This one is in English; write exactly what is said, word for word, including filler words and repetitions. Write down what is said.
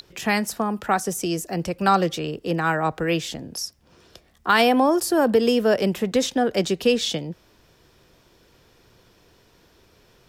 transform processes and technology in our operations. I am also a believer in traditional education